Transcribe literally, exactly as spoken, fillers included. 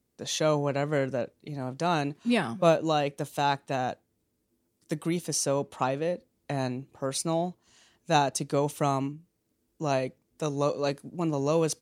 the show, whatever that, you know, I've done. Yeah. But like the fact that the grief is so private and personal that to go from like the low, like one of the lowest